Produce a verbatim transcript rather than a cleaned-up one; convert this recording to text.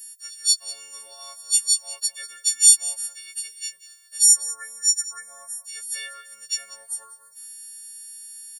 The small little office was altogether too small for the occasion, and sorely wished to bring off the affair in the general courtroom.